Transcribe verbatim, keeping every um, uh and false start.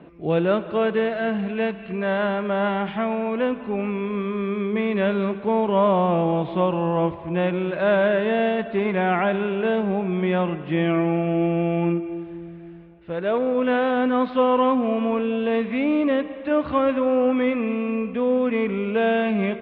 وَلَقَدْ أَهْلَكْنَا مَا حَوْلَكُمْ مِنَ الْقُرَى وَصَرَّفْنَا الْآيَاتِ لَعَلَّهُمْ يَرْجِعُونَ فَلَوْلَا نَصَرَهُمُ الَّذِينَ اتَّخَذُوا مِن دُونِ اللَّهِ